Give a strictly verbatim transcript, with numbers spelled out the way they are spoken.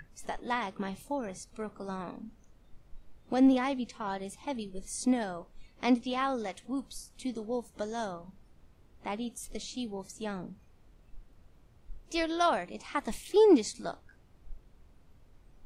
that lag my forest brook along. When the ivy tod is heavy with snow, and the owlet whoops to the wolf below, that eats the she-wolf's young. Dear Lord, it hath a fiendish look!